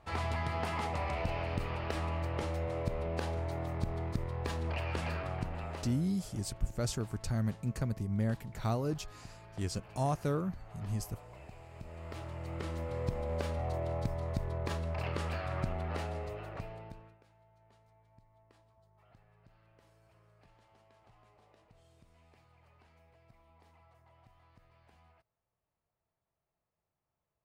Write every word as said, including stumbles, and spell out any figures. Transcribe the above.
D. He is a professor of retirement income at the American College. He is an author, and he is the